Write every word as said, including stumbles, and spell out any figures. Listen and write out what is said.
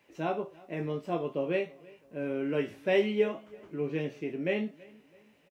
Sabo, e non sabo dove, eh, lo feglio, lo gensirmen,